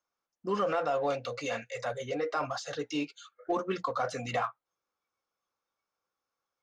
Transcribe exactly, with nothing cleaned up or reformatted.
Bus ona dagoen tokian eta gehienetan baserritik hurbil kokatzen dira.